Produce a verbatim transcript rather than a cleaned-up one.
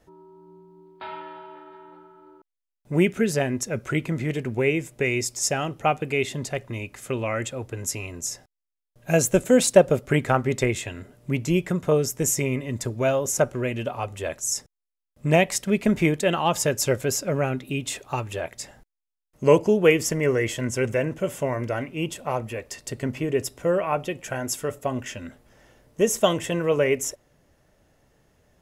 We present a pre-computed wave-based sound propagation technique for large open scenes. As the first step of pre-computation, we decompose the scene into well-separated objects. Next, we compute an offset surface around each object. Local wave simulations are then performed on each object to compute its per-object transfer function. This function relates